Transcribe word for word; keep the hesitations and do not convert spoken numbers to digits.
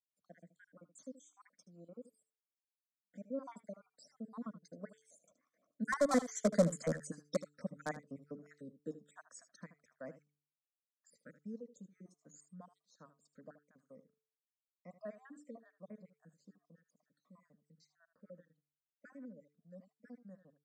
were too short to use, I realized they were too long to waste. My life circumstances don't provide me with any big chunks of time to write. So I needed to use the small chunks productively. And Diane started writing a few minutes at a time, and she reported, finally, minute by minute,